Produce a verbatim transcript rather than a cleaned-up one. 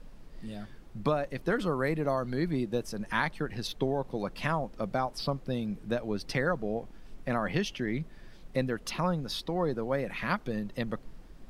Yeah. But if there's a rated R movie that's an accurate historical account about something that was terrible in our history, and they're telling the story the way it happened, and be-